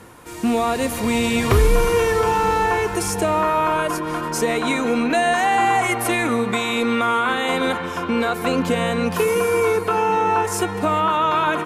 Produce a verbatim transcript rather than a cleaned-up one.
What if we rewrite the stars? Say you were made to be mine. Nothing can keep us apart.